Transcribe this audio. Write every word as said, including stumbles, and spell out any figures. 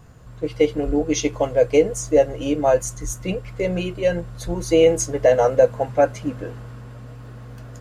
Durch technologische Konvergenz werden ehemals distinkte Medien zusehends miteinander kompatibel.